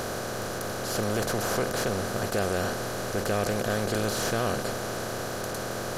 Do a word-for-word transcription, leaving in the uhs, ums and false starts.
Some little friction, I gather, regarding Angela's shark.